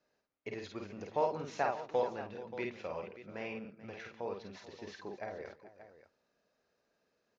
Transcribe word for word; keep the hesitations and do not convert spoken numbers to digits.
It is within the Portland-South Portland-Biddeford, Maine metropolitan statistical area.